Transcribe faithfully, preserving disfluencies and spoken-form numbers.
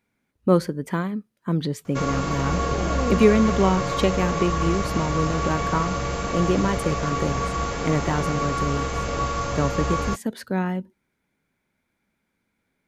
Most of the time, I'm just thinking out loud. If you're into blogs, check out big view small window dot com and get my take on things in a thousand words or less. Don't forget to subscribe.